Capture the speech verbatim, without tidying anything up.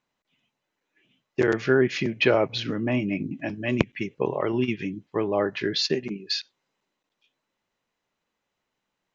There are very few jobs remaining and many people are leaving for larger cities.